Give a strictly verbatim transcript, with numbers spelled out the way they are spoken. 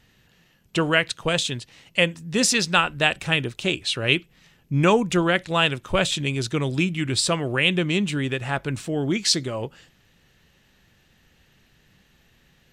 direct questions. And this is not that kind of case, right? No direct line of questioning is going to lead you to some random injury that happened four weeks ago.